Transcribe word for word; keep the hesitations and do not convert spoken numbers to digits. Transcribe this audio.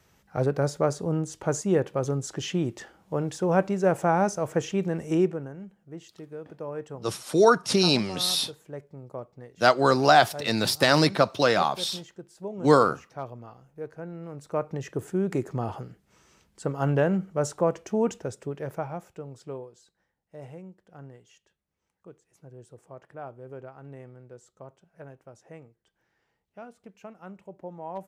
Also das, was uns passiert, was uns geschieht. Und so hat dieser Vers auf verschiedenen Ebenen wichtige Bedeutung. The four teams that were left in the Stanley Cup playoffs were. Wir können uns Gott nicht gefügig machen. Zum anderen, was Gott tut, das tut er verhaftungslos. Er hängt an nichts. Gut, ist natürlich sofort klar, wer würde annehmen, dass Gott an etwas hängt? Ja, es gibt schon anthropomorphe